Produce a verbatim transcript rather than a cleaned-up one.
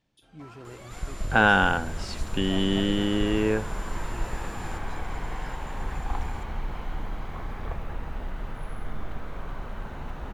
Inspire.